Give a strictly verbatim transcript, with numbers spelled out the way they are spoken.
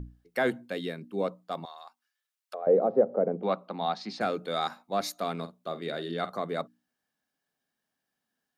käyttäjien tuottamaa tai asiakkaiden tuottamaa sisältöä vastaanottavia ja jakavia